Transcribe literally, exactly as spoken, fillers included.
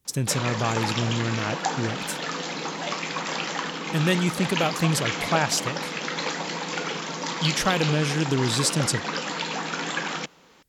substance in our bodies when we're not lit. And then you think about things like plastic. You try to measure the resistance of